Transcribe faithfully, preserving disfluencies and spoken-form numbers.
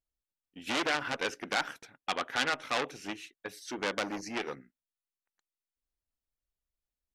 Jeder hat es gedacht, aber keiner traute sich, es zu verbalisieren.